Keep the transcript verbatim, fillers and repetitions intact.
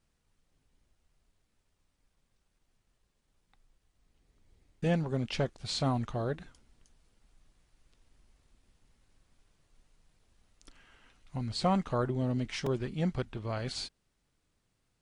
Then we're going to check the sound card. On the sound card, we want to make sure the input device